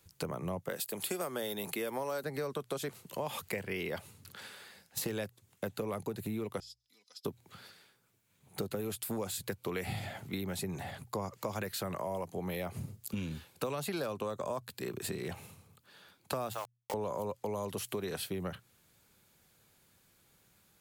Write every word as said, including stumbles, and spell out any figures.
tämän nopeasti. Mutta hyvä meininki ja me ollaan jotenkin oltu tosi ahkeria sille, että, että ollaan kuitenkin julkaistu, julkaistu tota just vuosi sitten tuli viimeisin kahdeksan albumia. Mm. Että ollaan sille oltu aika aktiivisia. Taas olla, olla, olla oltu studiossa viime